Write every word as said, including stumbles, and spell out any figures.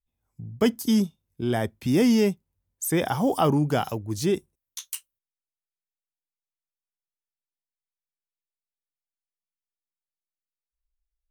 baƙi lafiyayye sai a hau a ruga a guje.